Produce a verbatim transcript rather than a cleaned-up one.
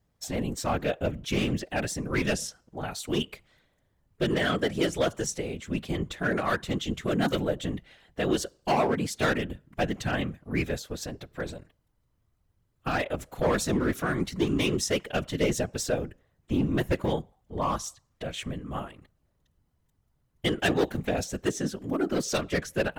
fascinating saga of James Addison Reavis last week. But now that he has left the stage, we can turn our attention to another legend that was already started by the time Reavis was sent to prison. I, of course, am referring to the namesake of today's episode, the mythical Lost Dutchman Mine. And I will confess that this is one of those subjects that